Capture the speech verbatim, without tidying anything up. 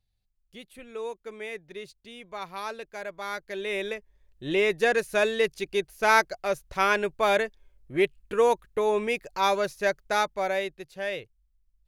किछु लोकमे दृष्टि बहाल करबाक लेल लेजर शल्य चिकित्साक स्थानपर विट्रोक्टोमीक आवश्यकता पड़ैत छै।